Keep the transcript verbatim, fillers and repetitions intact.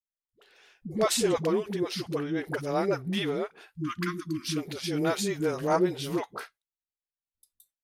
Va ser la penúltima supervivent catalana viva del camp de concentració nazi de Ravensbrück.